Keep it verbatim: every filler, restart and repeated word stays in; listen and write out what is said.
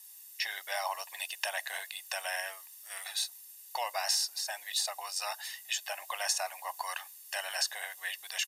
csőbe, ahol ott mindenki teleköhögi, tele kolbász szendvics szagozza, és utána, amikor leszállunk, akkor tele lesz köhögve és büdös